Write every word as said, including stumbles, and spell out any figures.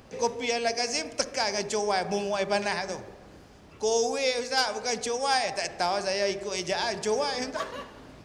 kopi ala kazim tekan kan cowai muai panah tu. Kowe ustaz bukan cowai, tak tahu saya ikut ejaan cowai entah.